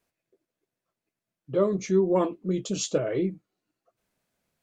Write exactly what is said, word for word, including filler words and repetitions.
Don't you want me to stay?